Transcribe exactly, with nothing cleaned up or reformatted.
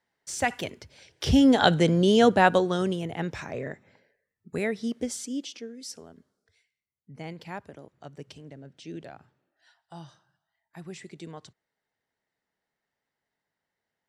Second, king of the Neo-Babylonian Empire, where he besieged Jerusalem, then capital of the kingdom of Judah. Oh, I wish we could do multiple.